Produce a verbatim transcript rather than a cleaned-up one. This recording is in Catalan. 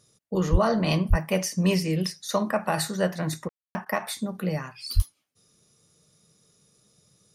Usualment, aquests míssils són capaços de transportar caps nuclears.